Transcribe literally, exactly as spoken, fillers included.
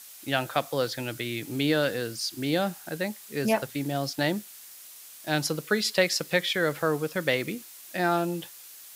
young couple is gonna be Mia is Mia, I think, is the Yep. female's name. And so the priest takes a picture of her with her baby, and